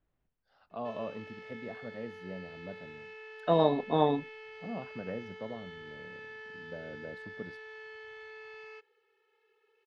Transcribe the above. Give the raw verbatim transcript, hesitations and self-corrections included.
اه اه، انت بتحبي احمد عز يعني عامة يعني. اه اه. اه احمد عز طبعا، آه، ده ده سوبر